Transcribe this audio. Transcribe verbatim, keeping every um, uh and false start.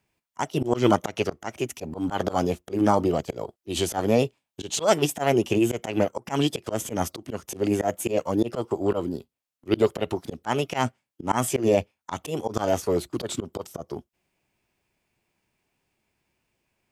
Aký môže mať takéto taktické bombardovanie vplyv na obyvateľov? Píše sa v nej, že človek vystavený kríze takmer okamžite klesne na stupňoch civilizácie o niekoľko úrovní. V ľuďoch prepukne panika, násilie a tým odhalia svoju skutočnú podstatu.